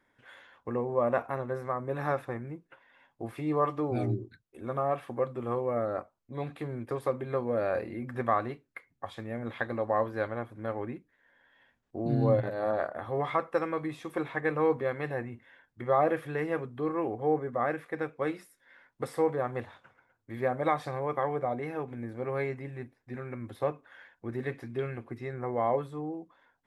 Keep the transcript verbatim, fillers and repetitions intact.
واللي هو لا انا لازم اعملها، فاهمني. وفي برضو فاهمك. اللي انا عارفه برضو اللي هو ممكن توصل بيه اللي هو يكذب عليك عشان يعمل الحاجة اللي هو عاوز يعملها في دماغه دي. امم. وهو حتى لما بيشوف الحاجة اللي هو بيعملها دي بيبقى عارف اللي هي بتضره، وهو بيبقى عارف كده كويس، بس هو بيعملها. بيعملها عشان هو اتعود عليها، وبالنسبة له هي دي اللي بتديله الانبساط، ودي اللي بتديله النيكوتين اللي هو عاوزه.